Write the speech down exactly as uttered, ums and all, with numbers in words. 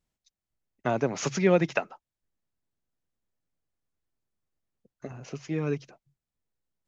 あ、でも卒業はできたんだ。あ、卒業はできた。